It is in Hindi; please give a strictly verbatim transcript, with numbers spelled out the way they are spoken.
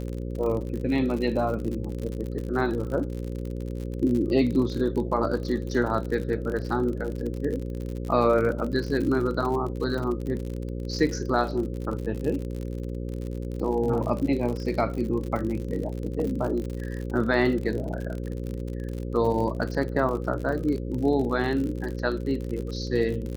तो कितने मज़ेदार दिन होते थे, कितना जो है एक दूसरे को पढ़ा चिढ़ चिढ़ाते थे, परेशान करते थे। और अब जैसे मैं बताऊँ आपको, जब हम फिर सिक्स क्लास में पढ़ते थे तो हाँ। अपने घर से काफ़ी दूर पढ़ने के लिए जाते थे, बाई वैन के द्वारा जाते थे। तो अच्छा क्या होता था कि वो वैन चलती थी, उससे